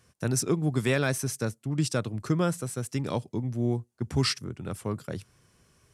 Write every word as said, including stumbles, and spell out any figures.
dann ist irgendwo gewährleistet, dass du dich darum kümmerst, dass das Ding auch irgendwo gepusht wird und erfolgreich